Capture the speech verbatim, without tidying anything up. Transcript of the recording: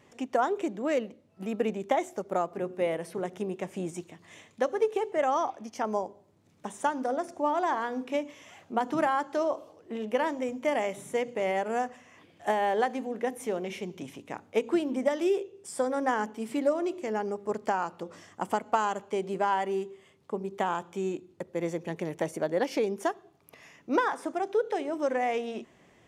Ha scritto anche due libri di testo proprio per, sulla chimica fisica. Dopodiché però, diciamo, passando alla scuola ha anche maturato il grande interesse per eh, la divulgazione scientifica e quindi da lì sono nati i filoni che l'hanno portato a far parte di vari comitati, per esempio anche nel Festival della Scienza, ma soprattutto io vorrei